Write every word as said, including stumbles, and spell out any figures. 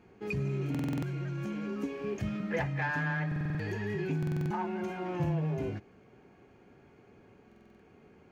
ព្រះកាយអង្គ